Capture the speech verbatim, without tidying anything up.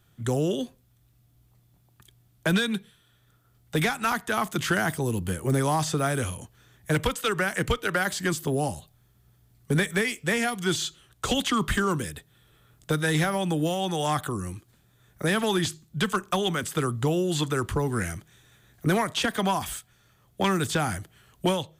goal. And then they got knocked off the track a little bit when they lost at Idaho. And it puts their back, it put their backs against the wall. And they, they, they have this culture pyramid that they have on the wall in the locker room. And they have all these different elements that are goals of their program. And they want to check them off one at a time. Well,